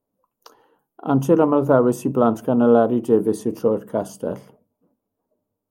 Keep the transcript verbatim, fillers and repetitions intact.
Antur am ymddewis i blant gan Eleri Davies yw Troi'r Castell.